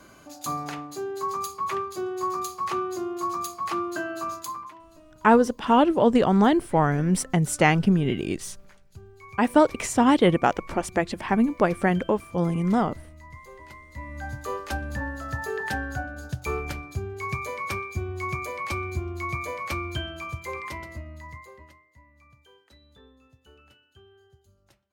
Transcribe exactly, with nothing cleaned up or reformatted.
I was a part of all the online forums and stan communities. I felt excited about the prospect of having a boyfriend or falling in love.